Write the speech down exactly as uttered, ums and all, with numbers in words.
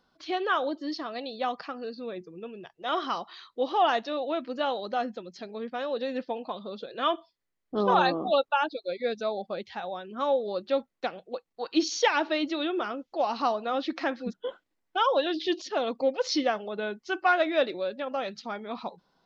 天哪，我只是想跟你要抗生素而已，怎么那么难？然后好，我后来就我也不知道我到底是怎么撑过去，反正我就一直疯狂喝水。然后后来过了八九个月之后，我回台湾，然后我就赶我我一下飞机我就马上挂号，然后去看妇产，然后我就去测了，果不其然，我的这八个月里我的尿道炎从来没有好。